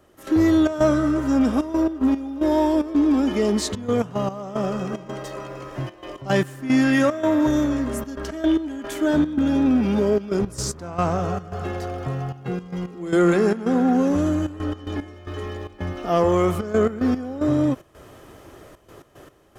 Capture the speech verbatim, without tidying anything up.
Feel love and hold me warm against your heart. I feel your words, the tender trembling moments start. We're in a world, our very own.